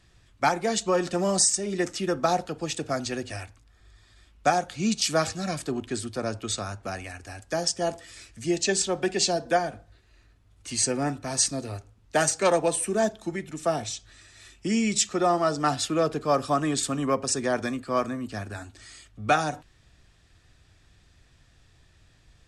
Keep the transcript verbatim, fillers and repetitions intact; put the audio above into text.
برگشت با التماس سیل تیر برق پشت پنجره کرد. برق هیچ وقت نرفته بود که زودتر از دو ساعت برگردد. دست کرد وی اچ اس را بکشد در. تی هفت پس نداد. دستگاه را با صورت کوبید رو فرش. هیچ کدام از محصولات کارخانه سونی با پس گردنی کار نمی کردند. برق